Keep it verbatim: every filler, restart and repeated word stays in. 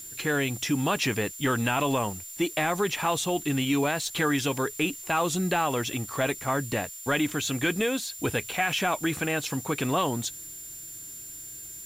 carrying too much of it, you're not alone. The average household in the U S carries over eight thousand dollars in credit card debt. Ready for some good news? With a cash-out refinance from Quicken Loans,